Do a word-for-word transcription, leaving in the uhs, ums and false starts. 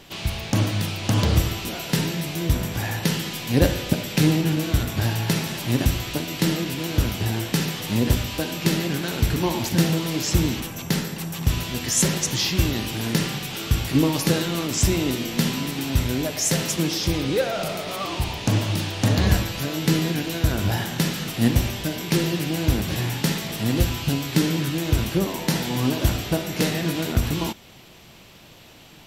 Get up, get up, get up, get up, get up, get up. Come on, stand on the scene like a sex machine. Come on, stand on the scene like a sex machine. Yo, get up, get up, get up, get up, get up, get up. Come on, get up, get up. Come on.